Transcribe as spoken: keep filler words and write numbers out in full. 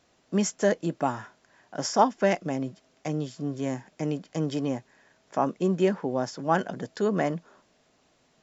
Mister Iqbal, a software engineer engineer from India who was one of the two men